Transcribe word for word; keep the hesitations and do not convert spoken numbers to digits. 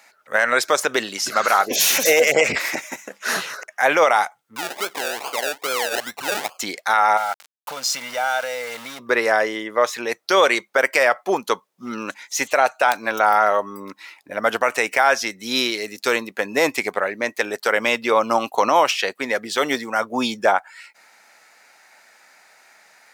È una risposta bellissima, bravi. e, allora, visto che sarete abituati a consigliare libri ai vostri lettori, perché appunto mh, si tratta nella, mh, nella maggior parte dei casi di editori indipendenti che probabilmente il lettore medio non conosce, quindi ha bisogno di una guida.